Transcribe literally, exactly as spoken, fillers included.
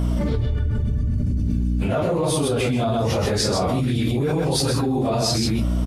Na prohlasu začíná pořad, jak se vám líbí, u jeho poslechu vás líbí.